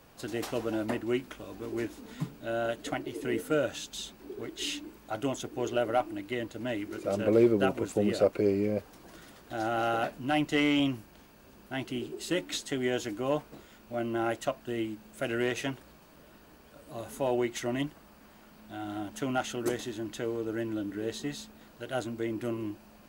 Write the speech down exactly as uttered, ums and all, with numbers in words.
Saturday club and a midweek club with uh, twenty-three firsts, which I don't suppose will ever happen again to me. But it's unbelievable uh, performance the, uh, up here, yeah. Uh, nineteen ninety-six, two years ago, when I topped the federation, uh, four weeks running, uh, two national races and two other inland races. That hasn't been done